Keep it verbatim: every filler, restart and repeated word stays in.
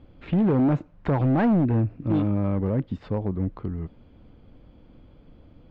Phil Mastermind, mm. euh, voilà, qui sort donc le